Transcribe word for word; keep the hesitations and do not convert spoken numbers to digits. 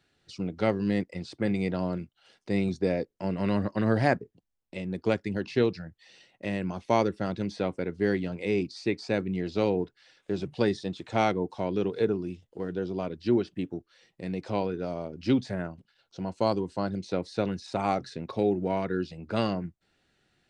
from the government and spending it on things that on on on, on her habit and neglecting her children. And my father found himself at a very young age, six, seven years old. There's a place in Chicago called Little Italy where there's a lot of Jewish people, and they call it uh, Jewtown. So my father would find himself selling socks and cold waters and gum